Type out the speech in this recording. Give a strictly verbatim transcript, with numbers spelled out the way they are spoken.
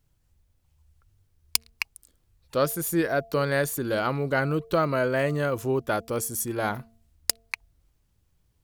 Tɔsisi etɔ̃lia si le Amuganutoa me lae nye Volta tɔsisi la.